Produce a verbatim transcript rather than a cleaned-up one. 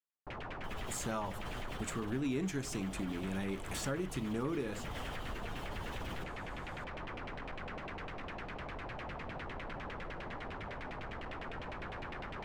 itself, which were really interesting to me, and I started to notice